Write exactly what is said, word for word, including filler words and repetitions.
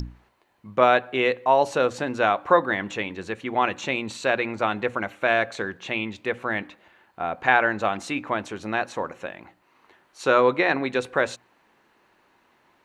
but it also sends out program changes. If you want to change settings on different effects or change different uh, patterns on sequencers and that sort of thing. So again, we just press